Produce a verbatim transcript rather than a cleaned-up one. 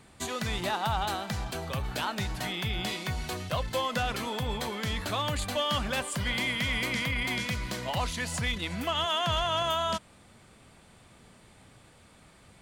Ja, kochany twój, to podaruj choć pogląd swój, oczy synie ma.